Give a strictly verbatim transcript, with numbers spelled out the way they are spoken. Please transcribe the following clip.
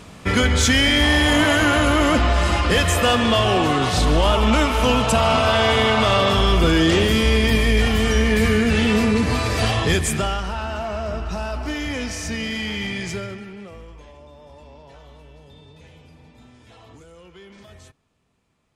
Good cheer, it's the most wonderful time of the year. It's the happiest season of all. We'll be much